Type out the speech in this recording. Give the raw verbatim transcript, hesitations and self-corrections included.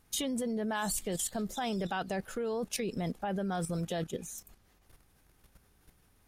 Christians in Damascus complained about their cruel treatment by the Muslim judges.